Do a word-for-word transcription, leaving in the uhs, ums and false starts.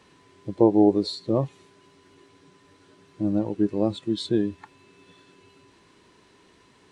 above all this stuff, and that will be the last we see.